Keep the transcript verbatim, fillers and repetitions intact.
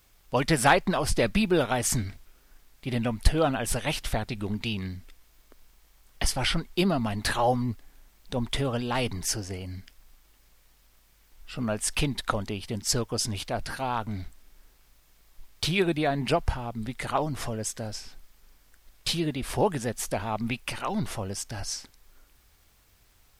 wollte Seiten aus der Bibel reißen, die den Dompteuren als Rechtfertigung dienen. Es war schon immer mein Traum, Dompteure leiden zu sehen. Schon als Kind konnte ich den Zirkus nicht ertragen. Tiere, die einen Job haben, wie grauenvoll ist das? Tiere, die Vorgesetzte haben, wie grauenvoll ist das?